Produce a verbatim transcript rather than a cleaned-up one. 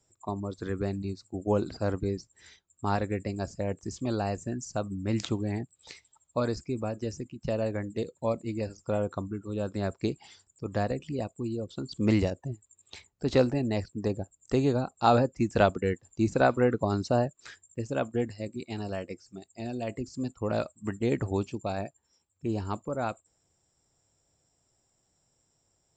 Commerce, revenues, Google service, marketing, assets, इसमें licence सब मिल चुके हैं। और इसके बाद जैसे कि चार आठ घंटे और एक सब्सक्राइबर कंप्लीट हो जाते हैं आपके, तो डायरेक्टली आपको ये ऑप्शंस मिल जाते हैं। तो चलते हैं नेक्स्ट देखा देखिएगा अब है तीसरा अपडेट। तीसरा अपडेट कौन सा है? तीसरा अपडेट है कि एनालिटिक्स में एनालिटिक्स में थोड़ा अपडेट हो चुका है कि यहाँ पर आप